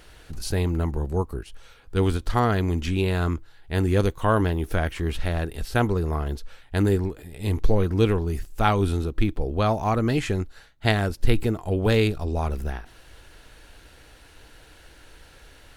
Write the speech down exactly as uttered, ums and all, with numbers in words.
the same number of workers. There was a time when G M and the other car manufacturers had assembly lines, and they l- employed literally thousands of people. Well, automation has taken away a lot of that.